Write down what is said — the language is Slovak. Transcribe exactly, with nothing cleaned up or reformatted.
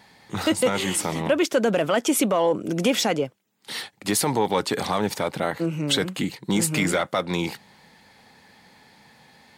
Snažím sa, no. Robíš to dobre. V lete si bol kde všade? Kde som bol v lete? Hlavne v Tatrách. Mm-hmm. Všetkých. Nízkych, mm-hmm. západných.